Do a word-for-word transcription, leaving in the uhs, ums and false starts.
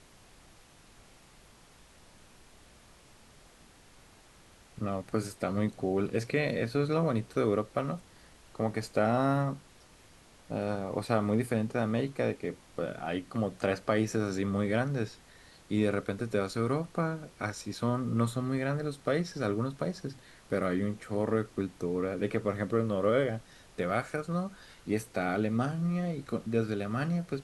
No, pues está muy cool. Es que eso es lo bonito de Europa, ¿no? Como que está, ah, o sea, muy diferente de América, de que pues, hay como tres países así muy grandes y de repente te vas a Europa, así son, no son muy grandes los países, algunos países, pero hay un chorro de cultura, de que por ejemplo en Noruega te bajas, ¿no? Y está Alemania y co- desde Alemania pues